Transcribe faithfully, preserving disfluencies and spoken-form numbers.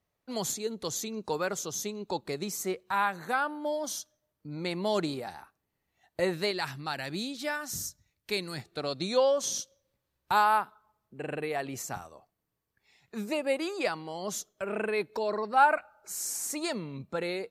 Salmo ciento cinco, verso cinco, que dice: hagamos memoria de las maravillas que nuestro Dios ha realizado. Deberíamos recordar siempre